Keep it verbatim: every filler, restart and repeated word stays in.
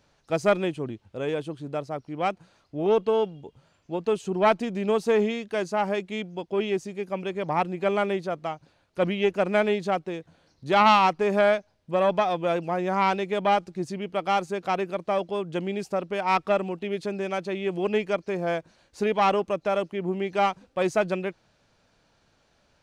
कसर नहीं छोड़ी। रही अशोक सिद्धार्थ साहब की बात, वो तो वो तो शुरुआती दिनों से ही कैसा है कि कोई एसी के कमरे के बाहर निकलना नहीं चाहता, कभी ये करना नहीं चाहते। जहाँ आते हैं बराबर यहाँ आने के बाद किसी भी प्रकार से कार्यकर्ताओं को जमीनी स्तर पे आकर मोटिवेशन देना चाहिए, वो नहीं करते हैं। सिर्फ आरोप प्रत्यारोप की भूमिका, पैसा जनरेट